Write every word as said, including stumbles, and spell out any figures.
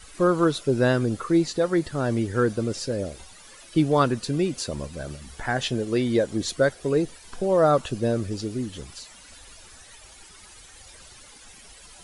Fervors for them increased every time he heard them assailed. He wanted to meet some of them, and passionately yet respectfully pour out to them his allegiance.